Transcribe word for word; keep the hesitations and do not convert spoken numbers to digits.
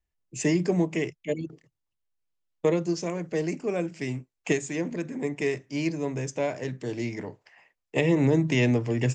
Sí, como que, pero, pero tú sabes, película al fin, que siempre tienen que ir donde está el peligro. Eh, no entiendo, porque